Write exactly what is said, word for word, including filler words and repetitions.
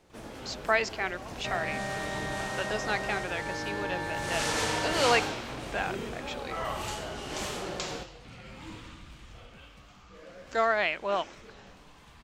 surprise counter from Charlie. That does not counter there because he would have been dead. This is like that, actually. Alright, well.